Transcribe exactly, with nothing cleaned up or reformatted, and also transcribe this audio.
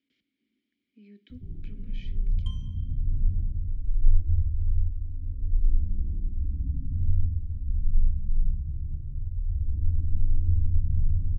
ютуб про машинки.